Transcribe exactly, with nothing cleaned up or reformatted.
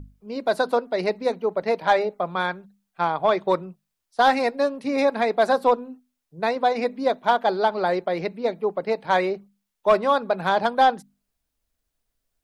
มีประชาชนไปเฮ็ดเวียกอยู่ประเทศไทยประมาณห้าร้อยคนสาเหตุหนึ่งที่เฮ็ดให้ประชาชนในวัยเฮ็ดเวียกพากันลังไหลไปเฮ็ดเวียกอยู่ประเทศไทยก็ย้อนปัญหาทางด้าน